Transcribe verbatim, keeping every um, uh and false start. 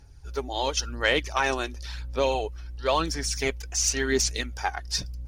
demolished on Rag Island, though dwellings escaped serious impact.